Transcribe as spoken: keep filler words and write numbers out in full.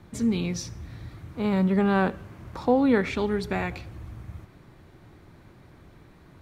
and knees, and you're gonna pull your shoulders back